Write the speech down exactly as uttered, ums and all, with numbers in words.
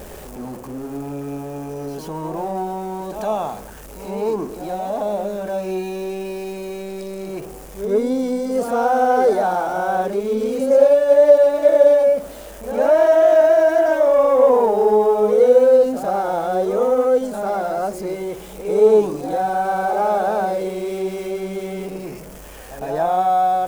欲そろた縁やらいいさやりせやらおえさよいさせ縁やらいや